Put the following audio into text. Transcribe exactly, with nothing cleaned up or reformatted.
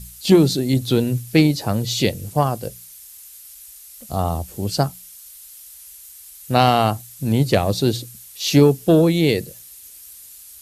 就是一尊非常显化的啊菩萨。那你假如是修般若的，